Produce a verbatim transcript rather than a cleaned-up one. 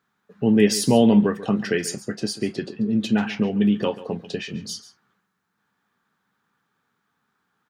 Only a small number of countries have participated in international mini-golf competitions.